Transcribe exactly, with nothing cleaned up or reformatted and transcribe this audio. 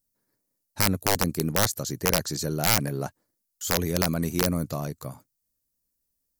Hän kuitenkin vastasi teräksisellä äänellä, se oli elämäni hienointa aikaa.